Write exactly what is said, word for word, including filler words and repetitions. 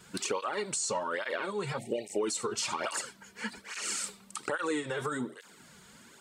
the child. I am sorry. I, I only have one voice for a child. Apparently in every